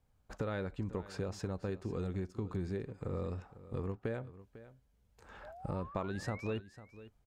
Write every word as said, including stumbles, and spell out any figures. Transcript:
která je takým proxy asi na tady tu energetickou krizi v Evropě. Pár lidí se na to tady